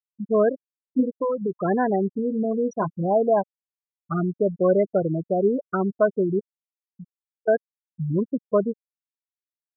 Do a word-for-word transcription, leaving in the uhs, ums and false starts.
भर किरकोळ दुकानांची नवी सांखळी आयल्या. आमचे बरे कर्मचारी आमकां सोडून वतात म्हूण हुस्को दिसता.